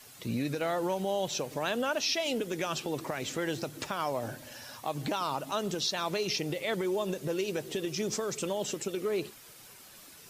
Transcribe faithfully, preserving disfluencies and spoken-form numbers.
to you that are at Rome also. For I am not ashamed of the gospel of Christ, for it is the power of God unto salvation to every one that believeth, to the Jew first and also to the Greek.